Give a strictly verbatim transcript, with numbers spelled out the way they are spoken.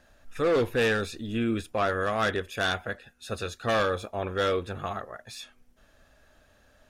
Thoroughfares used by a variety of traffic, such as cars on roads and highways.